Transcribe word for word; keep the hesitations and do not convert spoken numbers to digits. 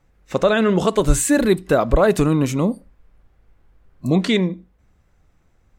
فطلع انه المخطط السري بتاع برايتون انه شنو ممكن